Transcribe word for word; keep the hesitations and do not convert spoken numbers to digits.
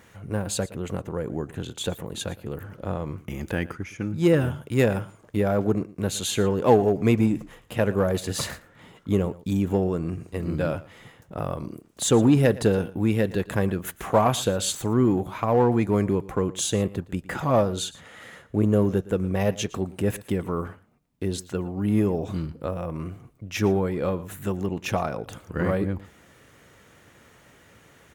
No, secular is not the right word because it's definitely secular. Um, Anti-Christian? Yeah, yeah, yeah. I wouldn't necessarily. Oh, oh maybe categorized as, you know, evil and and. Mm-hmm. Uh, um, so we had to we had to kind of process through how are we going to approach Santa, because we know that the magical gift giver is the real mm. um, joy of the little child, right? right? Yeah.